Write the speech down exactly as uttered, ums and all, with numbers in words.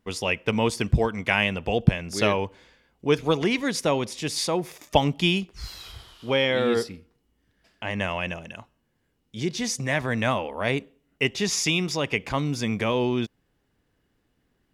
was like the most important guy in the bullpen. Weird. So with relievers, though, it's just so funky where Easy. I know, I know, I know. You just never know, right? It just seems like it comes and goes.